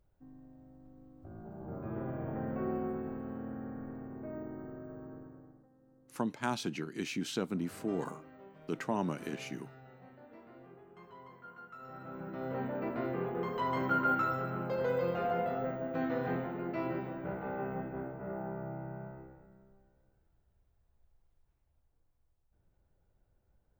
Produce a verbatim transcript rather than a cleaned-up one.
From Passenger, Issue seventy-four, the Trauma Issue.